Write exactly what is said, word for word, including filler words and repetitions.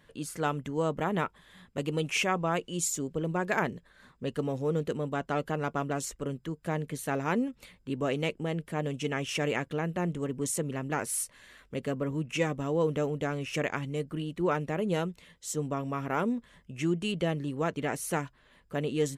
Islam dua beranak bagi mencabar isu perlembagaan. Mereka mohon untuk membatalkan lapan belas peruntukan kesalahan di bawah enactment Kanun Jenayah Syariah Kelantan dua ribu sembilan belas. Mereka berhujah bahawa undang-undang syariah negeri itu antaranya sumbang mahram, judi dan liwat tidak sah kerana ia